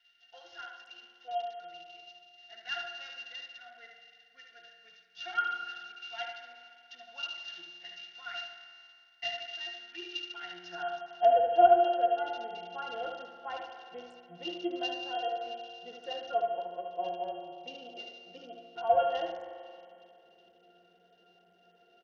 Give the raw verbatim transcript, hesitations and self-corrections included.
also have to be all comedians. And that's where we then come with, with, with, with terms that we try to, to work through and define. And we try to redefine terms. And the terms that we're trying to redefine are to fight this victim mentality, this sense of, of, of, of, of being, being powerless.